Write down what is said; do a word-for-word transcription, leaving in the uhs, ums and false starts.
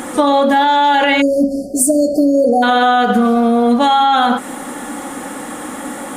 Господаре, заколядував.